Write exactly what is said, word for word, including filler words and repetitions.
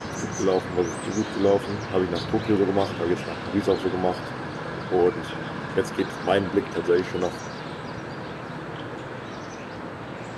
ist gut gelaufen, was ist nicht gut gelaufen. Habe ich nach Tokio so gemacht, habe ich jetzt nach Paris auch so gemacht. Und jetzt geht mein Blick tatsächlich schon nach